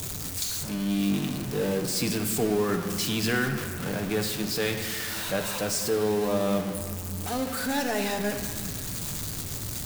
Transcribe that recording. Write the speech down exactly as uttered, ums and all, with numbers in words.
the, the season four teaser, I guess you could say. That's, that's still... Um, oh, crud, I haven't.